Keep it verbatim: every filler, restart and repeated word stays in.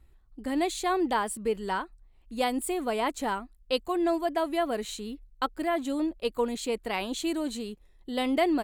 घनश्यामदास बिर्ला यांचे वयाच्या एकोणनव्वदाव्या वर्षी अकरा जून एकोणीसशे त्र्याऐंशी रोजी लंडन